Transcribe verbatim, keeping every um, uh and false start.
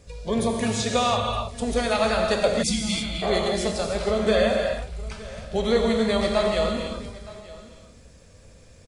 문석균 씨가 총선에 나가지 않겠다, 그 지지로 얘기를 했었잖아요. 그런데 보도되고 있는 내용에 따르면